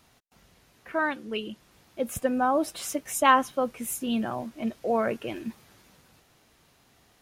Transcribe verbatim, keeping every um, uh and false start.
Currently, it's the most successful casino in Oregon.